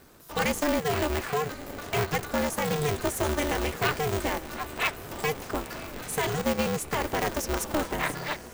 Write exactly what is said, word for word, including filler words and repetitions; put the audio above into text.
Por eso le doy lo mejor. En Petco los alimentos son de la mejor calidad. Petco, salud y bienestar para tus mascotas.